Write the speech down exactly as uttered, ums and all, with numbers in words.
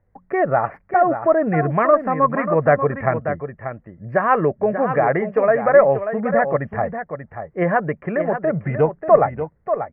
ରାସ୍ତା ଉପରେ ନିର୍ମାଣ ସାମଗ୍ରୀ ଗଦା କରିଥାନ୍ତି ଯାହା ଲୋକଙ୍କୁ ଗାଡ଼ି ଚଳାଇବାରେ ଅସୁବିଧା କରିଥାଏ। ଏହା ଦେଖିଲେ ମୋତେ ବିରକ୍ତ ଲାଗେ।